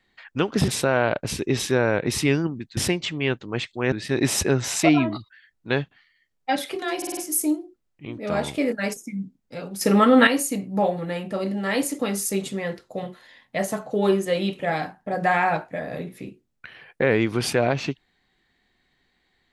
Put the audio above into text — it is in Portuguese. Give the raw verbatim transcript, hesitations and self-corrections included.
Não com essa, essa, essa- esse âmbito, esse sentimento, mas com esse, esse anseio, né? Acho que nasce sim. Eu acho Então, que ele nasce. é, O ser humano nasce bom, né? Então ele nasce com esse sentimento, com essa coisa aí pra, pra dar, pra, enfim. é, e você acha